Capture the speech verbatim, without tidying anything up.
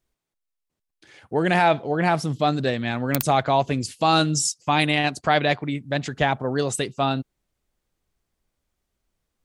We're going to have, we're going to have some fun today, man. We're going to talk all things funds, finance, private equity, venture capital, real estate funds.